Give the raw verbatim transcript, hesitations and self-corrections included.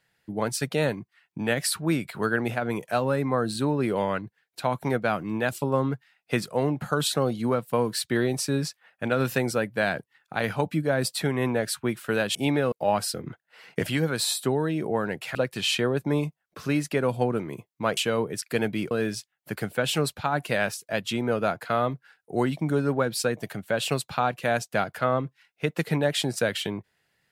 Once again, next week, we're going to be having L A Marzulli on talking about Nephilim, his own personal U F O experiences, and other things like that. I hope you guys tune in next week for that. Email awesome. If you have a story or an account you'd like to share with me, please get a hold of me. My show is going to be is the confessionals podcast at gmail dot com, or you can go to the website, the confessionals podcast dot com, hit the connection section.